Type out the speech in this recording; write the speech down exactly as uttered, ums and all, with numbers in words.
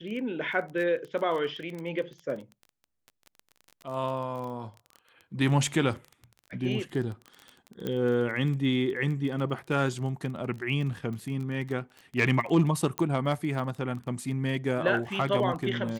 وعشرين لحد سبعة وعشرين ميجا في الثانية. اه دي مشكلة دي أكيد. مشكلة آه عندي عندي أنا بحتاج ممكن أربعين خمسين ميجا، يعني معقول مصر كلها ما فيها مثلا خمسين ميجا لا أو في حاجة طبعا في ممكن خمسين